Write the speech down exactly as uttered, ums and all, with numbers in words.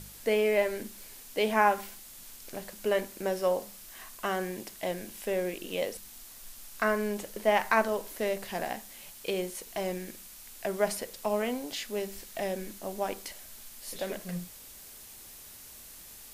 They um they have like a blunt muzzle and um furry ears, and their adult fur colour is um a russet orange with um a white stomach.